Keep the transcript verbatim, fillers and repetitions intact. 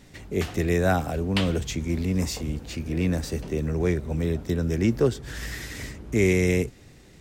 este, le da a alguno de los chiquilines y chiquilinas este, en Uruguay que cometieron delitos. Eh,